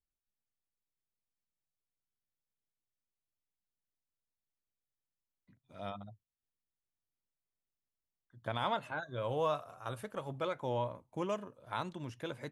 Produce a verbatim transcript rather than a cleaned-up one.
آه، كان عمل حاجة. هو على فكرة خد بالك، هو كولر عنده مشكلة في حتة